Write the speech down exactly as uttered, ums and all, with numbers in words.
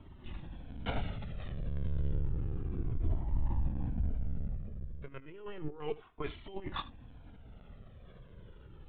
The mammalian world was fully